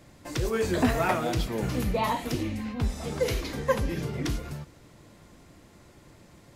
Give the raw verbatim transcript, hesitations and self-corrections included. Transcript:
It was just loud. It's gassy.